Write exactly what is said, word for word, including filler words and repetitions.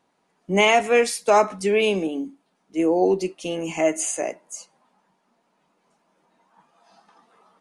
"Never stop dreaming," the old king had said.